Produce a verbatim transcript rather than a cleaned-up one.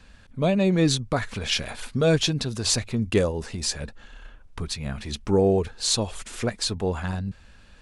"My name is Baklashev, merchant of the Second Guild," he said, putting out his broad, soft, flexible hand.